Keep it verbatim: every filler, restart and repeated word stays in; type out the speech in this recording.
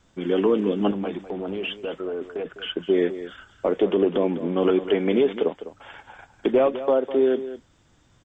mileluni, nu numai de comuniști, dar cred că și de partidul domnului prim-ministru. Pe de altă parte,